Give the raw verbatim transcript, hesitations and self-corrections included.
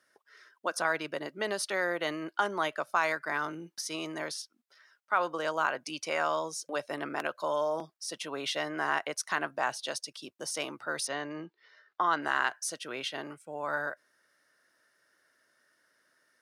what's already been administered. And unlike a fireground scene, there's probably a lot of details within a medical situation that it's kind of best just to keep the same person on that situation for